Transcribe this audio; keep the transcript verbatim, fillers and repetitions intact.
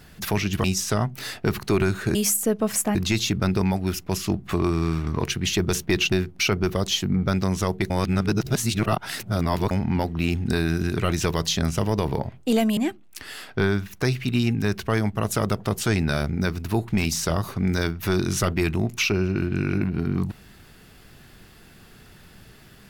tworzyć miejsca, w których miejsce powstanie. Dzieci będą mogły w sposób e, oczywiście bezpieczny przebywać, będą za opieką no, mogli e, realizować się zawodowo. Ile minie? W tej chwili trwają prace adaptacyjne w dwóch miejscach, w Zabielu przy